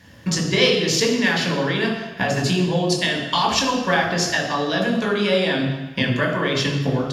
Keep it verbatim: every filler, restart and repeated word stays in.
Today, the Sydney National Arena has the team holds an optional practice at eleven thirty a m in preparation for